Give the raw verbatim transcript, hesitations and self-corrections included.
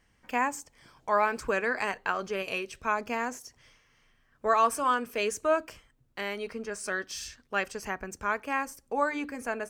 Cast, or on Twitter at L J H Podcast. We're also on Facebook, and you can just search Life Just Happens Podcast, or you can send us